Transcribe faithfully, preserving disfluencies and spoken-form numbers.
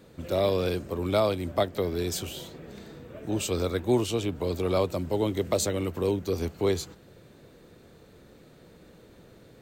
De, por un lado, el impacto de esos usos de recursos y por otro lado tampoco en qué pasa con los productos después